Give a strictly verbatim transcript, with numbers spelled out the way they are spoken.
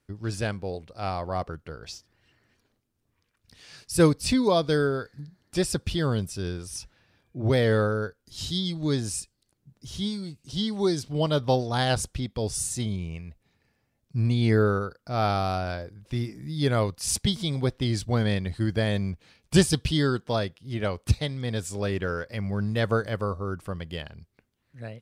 resembled uh, Robert Durst. So two other disappearances where he was he he was one of the last people seen near uh, the you know speaking with these women who then disappeared like you know ten minutes later and were never ever heard from again. Right.